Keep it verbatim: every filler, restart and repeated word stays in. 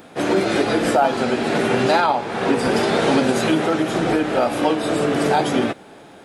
The insides of it, and now it's with this new thirty-two bit uh, flow system, it's actually